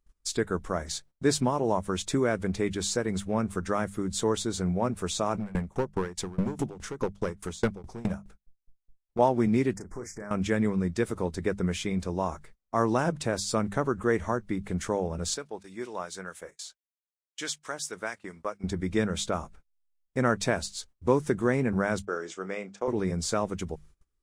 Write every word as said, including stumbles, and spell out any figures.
Sticker price. This model offers two advantageous settings, one for dry food sources and one for sodden, and incorporates a removable trickle plate for simple cleanup. While we needed to push down, genuinely difficult to get the machine to lock, our lab tests uncovered great heartbeat control and a simple-to-utilize interface. Just press the vacuum button to begin or stop. In our tests, both the grain and raspberries remained totally unsalvageable.